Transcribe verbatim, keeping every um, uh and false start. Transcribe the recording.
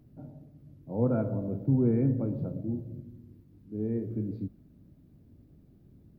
Ahora, cuando estuve en Paysandú, le felicité.